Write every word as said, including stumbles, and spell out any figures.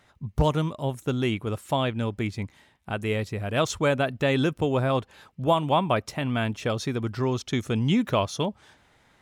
bottom of the league with a five nil beating at the Etihad. Elsewhere that day, Liverpool were held one one by ten-man Chelsea. There were draws too for Newcastle.